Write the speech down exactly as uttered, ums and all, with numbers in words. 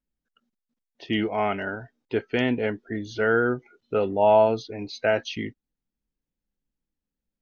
to honor, defend and preserve the laws and statutes